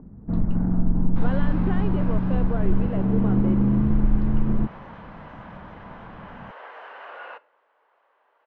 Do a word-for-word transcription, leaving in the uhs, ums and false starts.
Valentine Day for February be like woman baby.